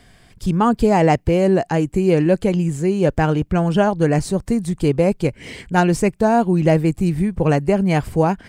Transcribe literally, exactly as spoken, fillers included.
qui manquait à l'appel a été localisé par les plongeurs de la Sûreté du Québec dans le secteur où il avait été vu pour la dernière fois